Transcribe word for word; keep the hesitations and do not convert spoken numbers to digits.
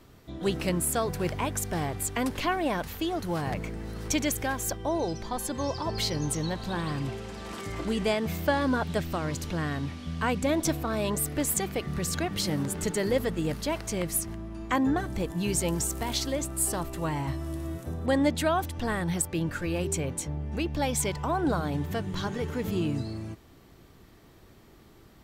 We consult with experts and carry out field work to discuss all possible options in the plan. We then firm up the forest plan, identifying specific prescriptions to deliver the objectives and map it using specialist software. When the draft plan has been created, we place it online for public review.